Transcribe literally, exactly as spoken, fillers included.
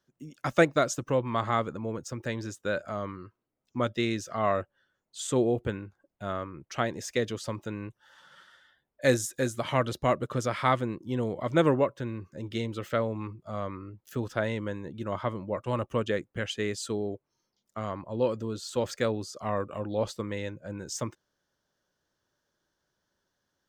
I think that's the problem I have at the moment sometimes, is that um, my days are so open. Um, trying to schedule something is is the hardest part, because I haven't, you know, I've never worked in, in games or film um, full time, and, you know, I haven't worked on a project per se. So um, a lot of those soft skills are, are lost on me, and, and it's something